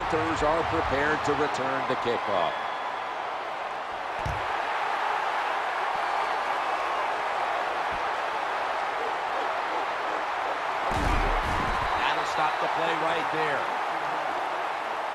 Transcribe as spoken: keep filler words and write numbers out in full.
Panthers are prepared to return the kickoff. That'll stop the play right there.